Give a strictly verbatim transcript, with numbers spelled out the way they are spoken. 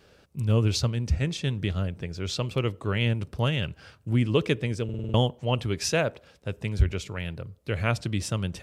No, there's some intention behind things. There's some sort of grand plan. We look at things and we don't want to accept that things are just random. There has to be some intention.